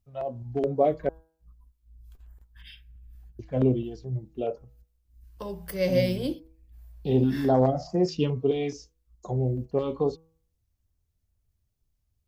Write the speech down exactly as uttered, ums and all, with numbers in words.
una bomba de cal- calorías en un plato. Ok. Mm, el- la base siempre es, como en toda cosa,